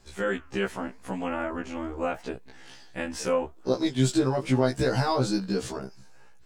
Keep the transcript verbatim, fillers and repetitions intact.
It's very different from when I originally left it. And so... Let me just interrupt you right there. How is it different?